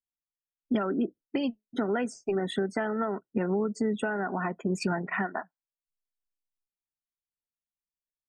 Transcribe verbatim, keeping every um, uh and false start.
有一一种类型的书叫那种人物自传的，我还挺喜欢看的。